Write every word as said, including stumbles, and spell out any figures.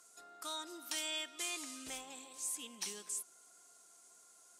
Con về bên mẹ xin được